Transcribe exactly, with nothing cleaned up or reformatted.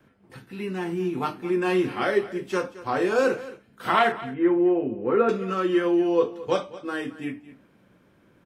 थकली नाही, वाकली नाही, हाय तिच्यात फायर. खाट येवो, वळण न येवो, होत नाही ती